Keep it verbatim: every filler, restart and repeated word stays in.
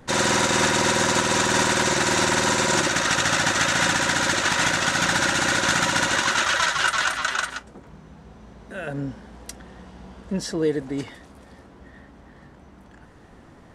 um, insulated the